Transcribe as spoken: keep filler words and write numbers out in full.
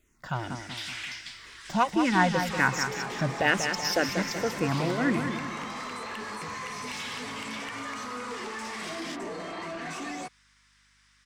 Come. Kathy and I discussed the best subjects for family learning.